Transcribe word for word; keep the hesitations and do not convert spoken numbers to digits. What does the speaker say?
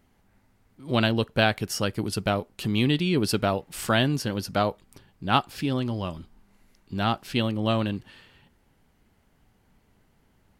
when I look back, it's like it was about community, it was about friends, and it was about not feeling alone. Not feeling alone. And